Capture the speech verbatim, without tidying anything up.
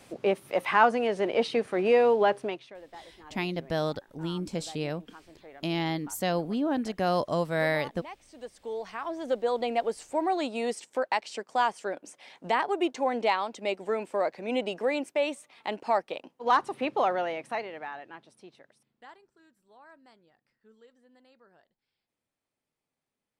if, if housing is an issue for you, let's make sure that that is not trying to build lean um, tissue. So and so we wanted to go over the next to the school houses a building that was formerly used for extra classrooms. That would be torn down to make room for a community green space and parking. Lots of people are really excited about it, not just teachers. That includes Laura Menyuk, who lives in the neighborhood.